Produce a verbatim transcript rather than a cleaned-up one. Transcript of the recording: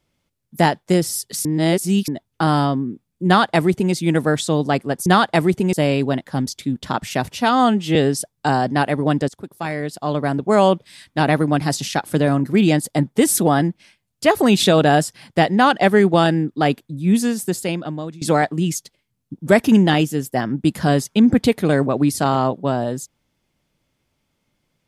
that this um not everything is universal. Like, let's not everything is say when it comes to Top Chef challenges. Uh, not everyone does quick fires all around the world. Not everyone has to shop for their own ingredients. And this one definitely showed us that not everyone like uses the same emojis, or at least recognizes them, because in particular, what we saw was